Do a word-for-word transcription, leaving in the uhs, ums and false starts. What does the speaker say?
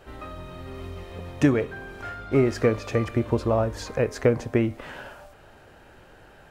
Do it. It is going to change people's lives. It's going to be